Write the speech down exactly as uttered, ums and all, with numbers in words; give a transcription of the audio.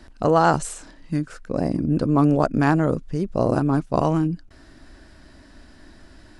"Alas," he exclaimed, "among what manner of people am I fallen?"